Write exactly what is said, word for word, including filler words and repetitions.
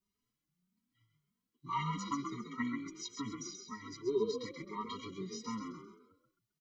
Lions hunting prey with sprints, whereas wolves take advantage of their stamina.